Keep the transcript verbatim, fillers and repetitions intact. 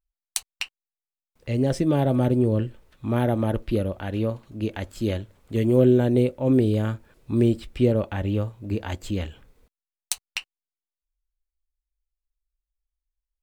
E nyasi mara mar nyuol mara mar piero ariyo gi achiel, jonyuolna ne omiya mich piero ariyo gi achiel.